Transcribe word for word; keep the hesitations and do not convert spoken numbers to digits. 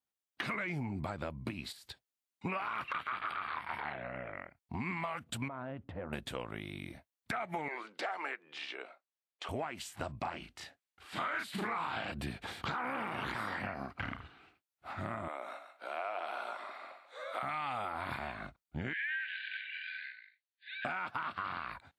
Claimed by the beast. Marked my territory. Double damage. Twice the bite. First blood.